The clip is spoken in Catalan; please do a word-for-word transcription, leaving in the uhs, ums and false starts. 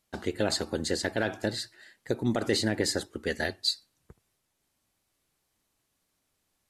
S'aplica a les seqüències de caràcters que comparteixen aquestes propietats.